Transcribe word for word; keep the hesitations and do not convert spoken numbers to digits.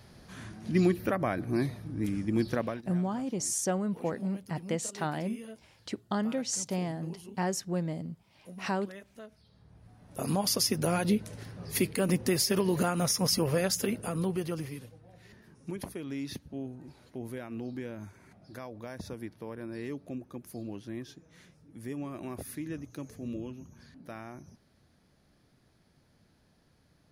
de muito trabalho, né? De, de muito trabalho. And why it is so important at this time to understand as women how a nossa cidade ficando em terceiro lugar na São Silvestre, a Núbia de Oliveira. Muito feliz por, por ver a Núbia galgar essa vitória, né? Eu como Campo Formosense, ver uma, uma filha de Campo Formoso tá